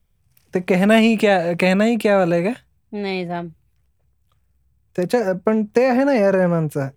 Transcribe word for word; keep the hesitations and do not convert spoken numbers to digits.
ते कहना ही क्या कहना ही क्या वाला आहे का? नाही थांब. त्याच्या पण ते आहे ना या रहमानचा